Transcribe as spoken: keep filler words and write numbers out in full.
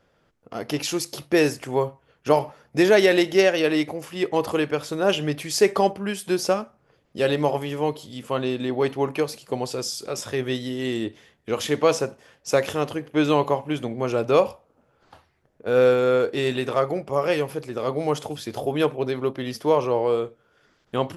à quelque chose qui pèse, tu vois. Genre, déjà, il y a les guerres, il y a les conflits entre les personnages, mais tu sais qu'en plus de ça, il y a les morts-vivants qui, enfin, les, les White Walkers qui commencent à, s- à se réveiller. Et- genre, je sais pas, ça, ça crée un truc pesant encore plus, donc moi j'adore. Euh, et les dragons, pareil, en fait, les dragons, moi je trouve c'est trop bien pour développer l'histoire. Genre, euh, et en plus,